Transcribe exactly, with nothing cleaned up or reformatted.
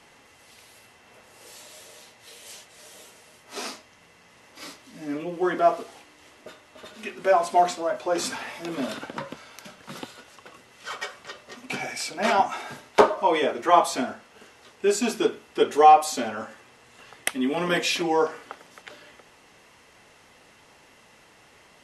And we'll worry about the get the balance marks in the right place in a minute. Okay, so now, oh yeah, the drop center. This is the, the drop center, and you want to make sure